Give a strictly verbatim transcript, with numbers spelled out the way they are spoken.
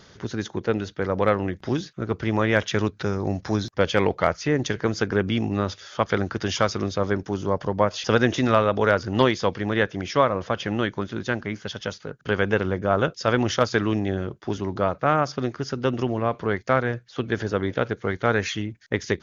pus să discutăm despre elaborarea unui puz, pentru că primăria a cerut un puz pe acea locație. Încercăm să grăbim în așa fel încât în șase luni să avem puzul aprobat și să vedem cine îl elaborează, noi sau primăria Timișoara, îl facem noi, Constituția, că există și această prevedere legală, să avem în șase luni puzul gata, astfel încât să dăm drumul la proiectare, studii de fezabilitate, proiectare și execuție.